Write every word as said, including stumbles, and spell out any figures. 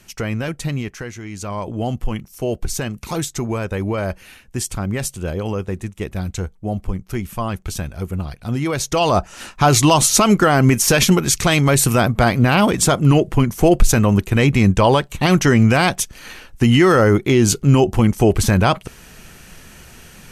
strain, though. ten-year Treasuries are one point four percent, close to where they were this time yesterday, although they did get down to one point three five percent overnight. And the U S dollar has lost some ground mid-session, but it's claimed most of that back now. It's up zero point four percent on the Canadian dollar. Countering that, the euro is zero point four percent up.